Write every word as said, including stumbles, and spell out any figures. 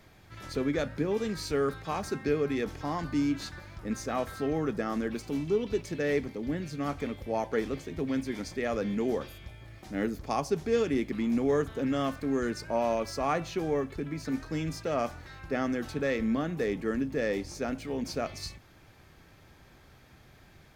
So we got building surf, possibility of Palm Beach in South Florida down there just a little bit today, but the winds are not going to cooperate. It looks like the winds are going to stay out of the north. Now, there's a possibility it could be north enough to where it's uh, side shore, could be some clean stuff down there today, Monday during the day, central and south.